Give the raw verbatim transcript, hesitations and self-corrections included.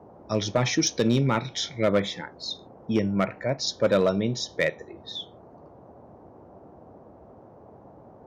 Als baixos tenim arcs rebaixats i emmarcats per elements petris.